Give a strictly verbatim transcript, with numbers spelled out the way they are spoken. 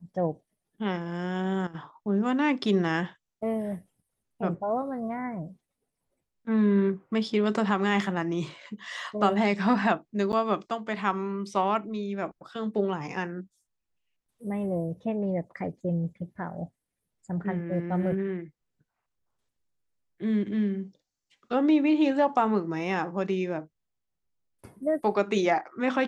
จบอ่าอุ้ยว่าน่ากินนะเออแบเห็นบเพราะว่ามันง่ายอืมไม่คิดว่าจะทำง่ายขนาดนี้ เตอนแรอกก็แบบนึกว่าแบบต้องไปทำซอสมีแบบเครื่องปรุงหลายอันไม่เลยแค่มีแบบไข่เค็มพริกเผาสำอืคัญคือปลาหมึกมอืมอืมแล้วมีวิธีเลือกปลาหมึกไหมอ่ะพอดีแบบเลือกปกติอ่ะไม่ค่อย